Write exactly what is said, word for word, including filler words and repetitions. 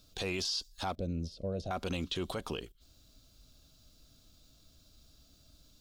pace happens or is happening too quickly.